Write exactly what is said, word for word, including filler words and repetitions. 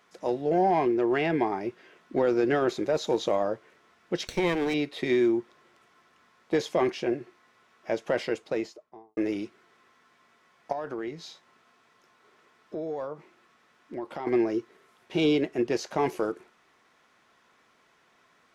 along the rami where the nerves and vessels are, which can lead to dysfunction as pressure is placed on the arteries, or more commonly, pain and discomfort